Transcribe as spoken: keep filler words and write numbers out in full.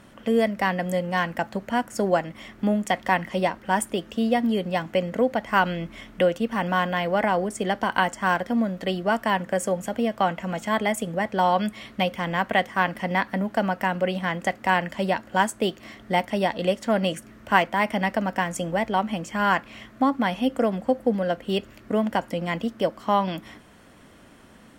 เลื่อนการดำเนินงานกับทุกภาคส่วนมุ่งจัดการขยะพลาสติกที่ยั่งยืนอย่างเป็นรูปธรรมโดยที่ผ่านมานายวราวุฒิศิลปอาชารัฐมนตรีว่าการกระทรวงทรัพยากรธรรมชาติและสิ่งแวดล้อมในฐานะประธานคณะอนุกรรมการบริหารจัดการขยะพลาสติกและขยะอิเล็กทรอนิกส์ภายใต้คณะกรรมการสิ่งแวดล้อมแห่งชาติมอบหมายให้กรมควบคุมมลพิษร่วมกับหน่วยงานที่เกี่ยวข้อง